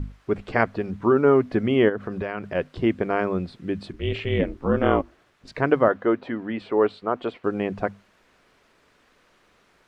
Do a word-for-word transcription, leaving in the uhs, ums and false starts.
with Captain Bruno Demir from down at Cape and Islands Mitsubishi. And Bruno is kind of our go-to resource, not just for Nantucket,